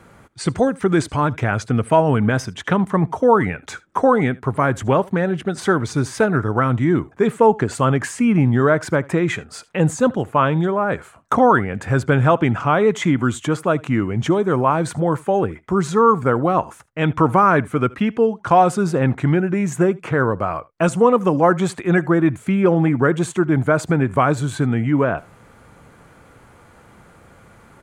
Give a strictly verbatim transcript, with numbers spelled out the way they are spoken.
Support for this podcast and the following message come from Corient. Corient provides wealth management services centered around you. They focus on exceeding your expectations and simplifying your life. Corient has been helping high achievers just like you enjoy their lives more fully, preserve their wealth, and provide for the people, causes, and communities they care about. As one of the largest integrated fee-only registered investment advisors in the U S,